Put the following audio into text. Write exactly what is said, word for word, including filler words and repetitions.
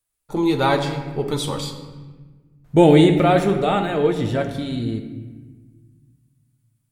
comunidade open source. Bom, e para ajudar, né, hoje, já que